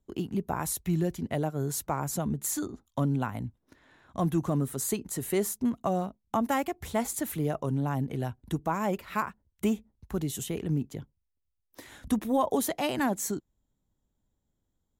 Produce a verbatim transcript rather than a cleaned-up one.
du egentlig bare spilder din allerede sparsomme tid online. Om du er kommet for sent til festen, og om der ikke er plads til flere online, eller du bare ikke har det på de sociale medier. Du bruger oceaner af tid